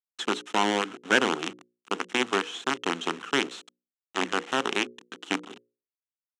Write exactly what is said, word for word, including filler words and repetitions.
This was followed readily, for the feverish symptoms increased, and her head ached acutely.